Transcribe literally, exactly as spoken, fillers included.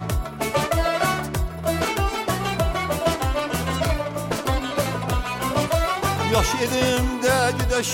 Yaş edimde güdeş